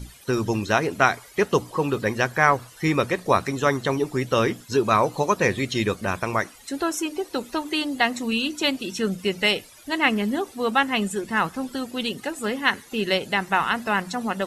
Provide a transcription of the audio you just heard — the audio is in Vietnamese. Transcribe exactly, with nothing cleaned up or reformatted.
từ vùng giá hiện tại tiếp tục không được đánh giá cao khi mà kết quả kinh doanh trong những quý tới dự báo khó có thể duy trì được đà tăng mạnh. Chúng tôi xin tiếp tục thông tin đáng chú ý trên thị trường tiền tệ. Ngân hàng Nhà nước vừa ban hành dự thảo thông tư quy định các giới hạn tỷ lệ đảm bảo an toàn trong hoạt động